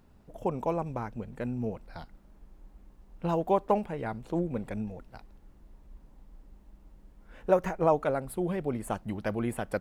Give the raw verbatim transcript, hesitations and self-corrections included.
คนก็ลำบากเหมือนกันหมดอะเราก็ต้องพยายามสู้เหมือนกันหมดอะเราเรากำลังสู้ให้บริษัทอยู่แต่บริษัทจะ